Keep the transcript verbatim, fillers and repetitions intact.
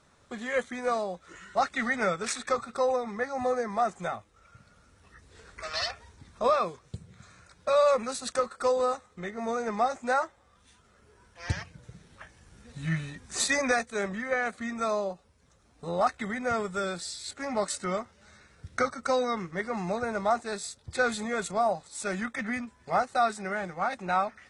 With your F P L lucky winner. This is Coca-Cola Mega Million Month now. Hello? Hello? Um, this is Coca-Cola Mega Million Month now. You seen that um, you have been the lucky winner of the Springboks tour. Coca-Cola Mega Million Month has chosen you as well. So you could win one thousand rand right now.